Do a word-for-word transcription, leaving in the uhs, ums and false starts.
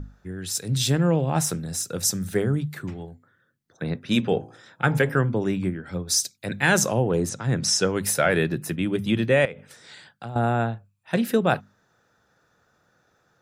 and general awesomeness of some very cool plant people. I'm Vikram Baliga, your host, and as always, I am so excited to be with you today. Uh, how do you feel about